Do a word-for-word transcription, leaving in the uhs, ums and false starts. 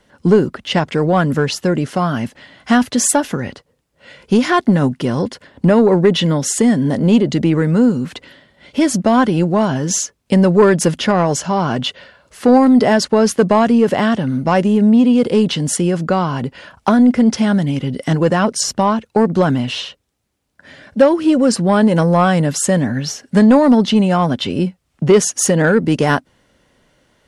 Luke chapter one verse thirty-five, have to suffer it. He had no guilt, no original sin that needed to be removed. His body was, in the words of Charles Hodge, formed as was the body of Adam by the immediate agency of God, uncontaminated and without spot or blemish. Though he was one in a line of sinners, the normal genealogy, this sinner begat